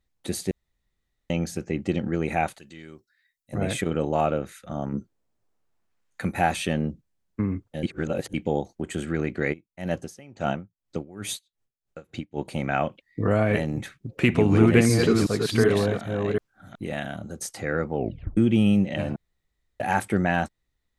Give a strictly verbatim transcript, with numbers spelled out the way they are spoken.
just things that they didn't really have to do. And right. they showed a lot of um, compassion mm. and people, which was really great. And at the same time, the worst of people came out. Right. And people looting it was like straight away. Yeah, yeah, that's terrible. Looting and the aftermath